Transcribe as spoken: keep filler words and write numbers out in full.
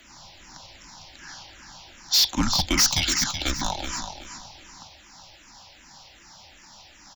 Сколько башкирских каналов?